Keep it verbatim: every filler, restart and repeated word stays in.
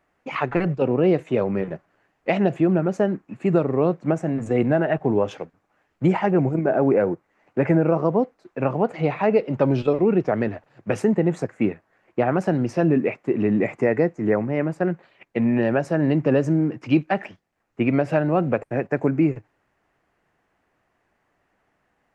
في حاجات ضروريه في يومنا. احنا في يومنا مثلا في ضرورات مثلا زي ان انا اكل واشرب، دي حاجه مهمه قوي قوي. لكن الرغبات الرغبات هي حاجه انت مش ضروري تعملها بس انت نفسك فيها. يعني مثلا مثال للاحت... للاحتياجات اليوميه مثلا، ان مثلا ان انت لازم تجيب اكل، تجيب مثلا وجبه تا- تاكل بيها.